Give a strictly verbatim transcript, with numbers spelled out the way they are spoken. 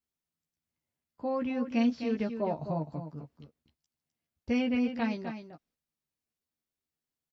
交流研修旅行報告。定例会の